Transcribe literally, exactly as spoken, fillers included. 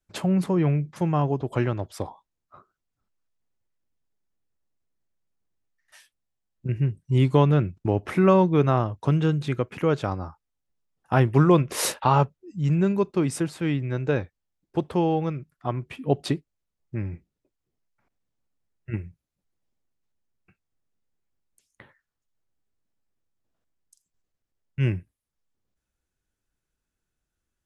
청소용품하고도 관련 없어. 음흠. 이거는 뭐 플러그나 건전지가 필요하지 않아. 아니, 물론, 아, 있는 것도 있을 수 있는데, 보통은 안, 피- 없지? 음, 음. 음.